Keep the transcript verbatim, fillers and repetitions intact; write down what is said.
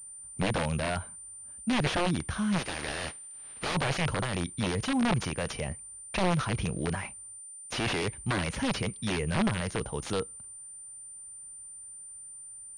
你懂的，那个生意太感人，老百姓口袋里也就那么几个钱，真还挺无奈。其实买菜钱也能拿来做投资。